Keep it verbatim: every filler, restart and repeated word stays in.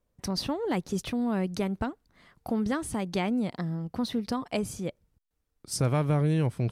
Attention, la question euh, gagne-pain. Combien ça gagne un consultant S I A ? Ça va varier en fonction